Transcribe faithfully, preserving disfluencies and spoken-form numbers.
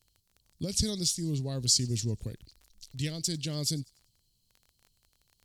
Let's hit on the Steelers wide receivers real quick. Deontay Johnson,